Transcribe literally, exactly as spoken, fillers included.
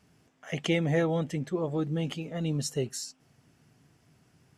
I came here wanting to avoid making any mistakes.